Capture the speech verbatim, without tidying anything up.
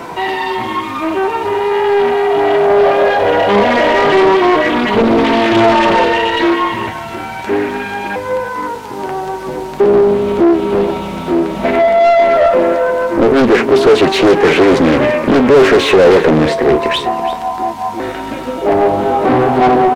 Увидишь кусочек чьей-то жизни, и больше с человеком не встретишься.